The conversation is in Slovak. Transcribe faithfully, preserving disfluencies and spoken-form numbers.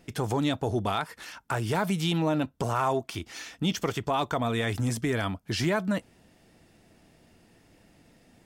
to vonia po hubách a ja vidím len plávky. Nič proti plávkam, ale ja ich nezbieram. Žiadne